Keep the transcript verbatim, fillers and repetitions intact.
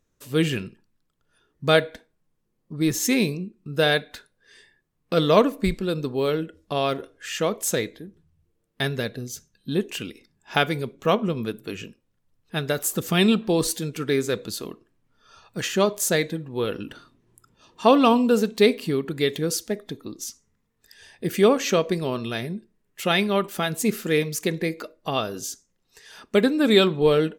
vision. But we're seeing that a lot of people in the world are short-sighted, and that is literally having a problem with vision. And that's the final post in today's episode. A short-sighted world. How long does it take you to get your spectacles? If you're shopping online, trying out fancy frames can take hours. But in the real world,